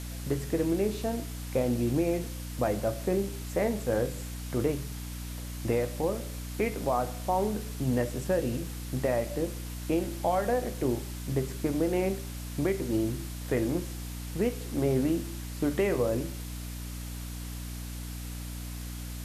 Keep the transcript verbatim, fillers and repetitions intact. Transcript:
discrimination can be made by the film censors today. Therefore, it was found necessary that in order to discriminate between films which may be suitable